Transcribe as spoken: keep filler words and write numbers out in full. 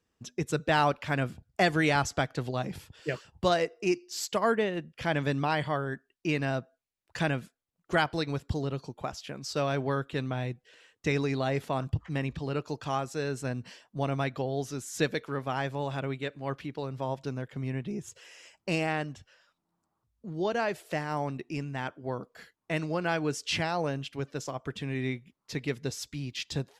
It's about kind of every aspect of life. Yep. But it started kind of in my heart in a kind of grappling with political questions. So I work in my daily life on p- many political causes. And one of my goals is civic revival. How do we get more people involved in their communities? And what I've found in that work, and when I was challenged with this opportunity to give the speech to